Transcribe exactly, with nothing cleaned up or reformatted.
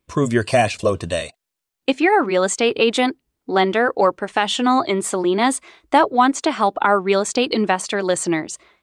Prove your cash flow today. If you're a real estate agent, lender, or professional in Salinas that wants to help our real estate investor listeners,